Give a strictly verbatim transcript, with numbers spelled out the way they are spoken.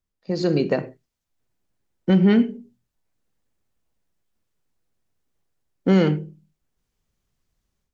Resumida. Uhum. Hum.